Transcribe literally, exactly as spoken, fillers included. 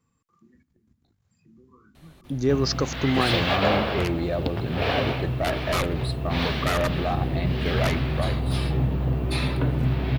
Девушка в тумане. The area was inhabited by Arabs from the Karabla and Kerait tribes.